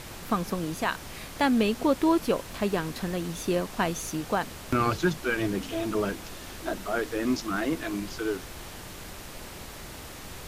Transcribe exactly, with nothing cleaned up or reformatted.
放松一下。但没过多久，他养成了一些坏习惯。I was just burning the candle at at both ends, mate, and sort of